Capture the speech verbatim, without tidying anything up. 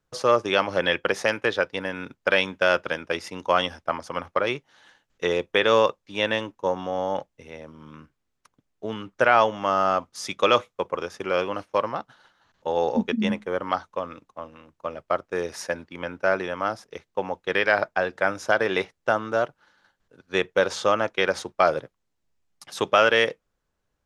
digamos, en el presente ya tienen treinta, treinta y cinco años, están más o menos por ahí, eh, pero tienen como em, un trauma psicológico, por decirlo de alguna forma, o, o que tiene Ujú. que ver más con, con- con la parte sentimental y demás, es como querer a- alcanzar el estándar de persona que era su padre. Su padre